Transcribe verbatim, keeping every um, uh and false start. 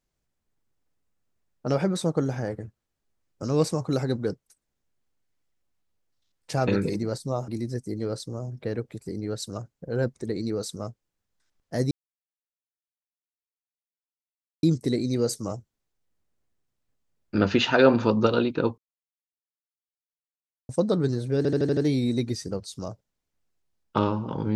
انا بحب اسمع كل حاجه. انا بسمع كل حاجه بجد. شعبي يعني تلاقيني بسمع، انجليزي تلاقيني بسمع، كايروكي تلاقيني بسمع، راب تلاقيني بسمع، قديم تلاقيني بسمع. مفيش حاجة مفضلة ليك أوي؟ افضل بالنسبه لي ليجاسي لو تسمع. اه.